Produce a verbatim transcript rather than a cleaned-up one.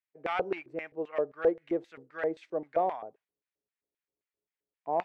Godly examples are great gifts of grace from God. Often